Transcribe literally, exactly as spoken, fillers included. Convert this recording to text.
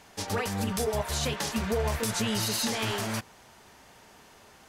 Break you off, shake you off in Jesus' name.